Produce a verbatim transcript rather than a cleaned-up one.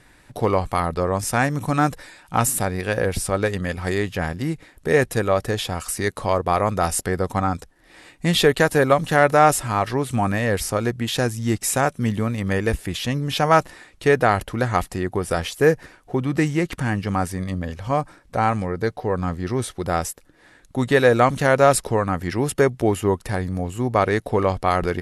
کلاهبرداران سعی می‌کنند از طریق ارسال ایمیل‌های جعلی به اطلاعات شخصی کاربران دست پیدا کنند. این شرکت اعلام کرده است هر روز مانع ارسال بیش از صد میلیون ایمیل فیشینگ می‌شود که در طول هفته گذشته حدود یک پنجم از این ایمیل‌ها در مورد کرونا ویروس بوده است. گوگل اعلام کرده است کرونا ویروس به بزرگترین موضوع برای کلاهبرداری